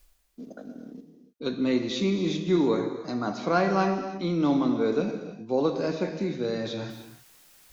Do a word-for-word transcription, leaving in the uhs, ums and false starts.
It medisyn is djoer en moat frij lang ynnommen wurde wol it effektyf wêze.